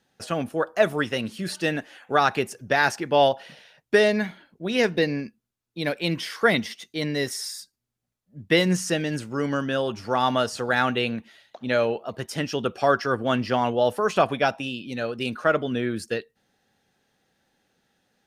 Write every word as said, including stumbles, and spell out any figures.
home for everything Houston Rockets basketball. Ben, we have been, you know, entrenched in this Ben Simmons rumor mill drama surrounding, you know, a potential departure of one John Wall. First off, we got the, you know, the incredible news that